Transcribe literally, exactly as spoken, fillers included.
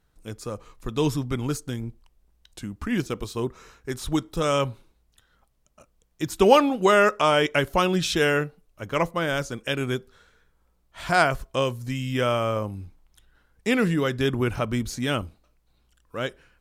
It's uh, for those who've been listening to previous episode, it's with, uh, it's the one where I, I finally share, I got off my ass and edited half of the um, interview I did with Khabib Siam, right?